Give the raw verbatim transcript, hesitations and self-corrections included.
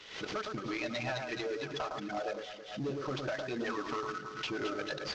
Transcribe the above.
the first movie, and they had videos of talking about it. And then, of course, back then they referred to it